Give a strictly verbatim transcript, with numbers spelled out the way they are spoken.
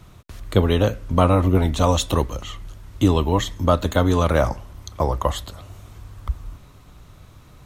Cabrera va reorganitzar les tropes i l'agost va atacar Vila-real, a la costa.